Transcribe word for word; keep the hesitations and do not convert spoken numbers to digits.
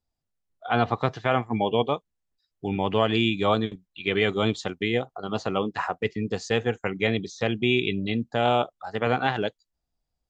انا فكرت فعلا في الموضوع ده، والموضوع ليه جوانب ايجابيه وجوانب سلبيه. انا مثلا لو انت حبيت ان انت تسافر، فالجانب السلبي ان انت هتبعد عن اهلك.